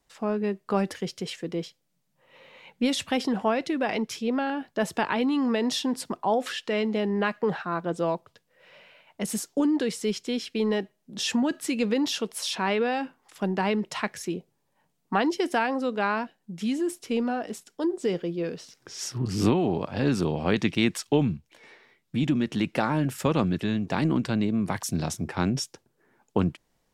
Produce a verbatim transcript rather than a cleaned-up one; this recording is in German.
Folge goldrichtig für dich. Wir sprechen heute über ein Thema, das bei einigen Menschen zum Aufstellen der Nackenhaare sorgt. Es ist undurchsichtig wie eine schmutzige Windschutzscheibe von deinem Taxi. Manche sagen sogar, dieses Thema ist unseriös. So, so, also heute geht's um, wie du mit legalen Fördermitteln dein Unternehmen wachsen lassen kannst und